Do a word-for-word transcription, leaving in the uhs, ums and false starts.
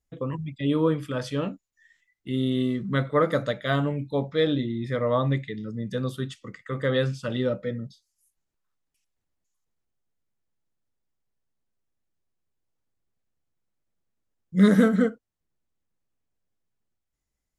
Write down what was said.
económica y hubo inflación. Y me acuerdo que atacaban un Coppel y se robaban de que los Nintendo Switch, porque creo que habían salido apenas.